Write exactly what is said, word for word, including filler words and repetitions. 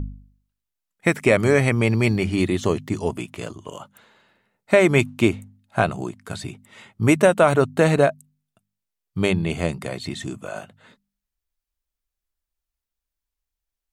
Hetkeä myöhemmin Minni-hiiri soitti ovikelloa. Hei Mikki, hän huikkasi. Mitä tahdot tehdä? Minni henkäisi syvään.